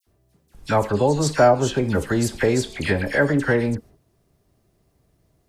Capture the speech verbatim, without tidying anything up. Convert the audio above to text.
Now, for those establishing the freeze pace, begin every trading